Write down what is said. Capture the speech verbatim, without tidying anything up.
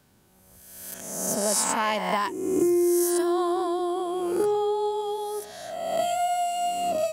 Let's try that.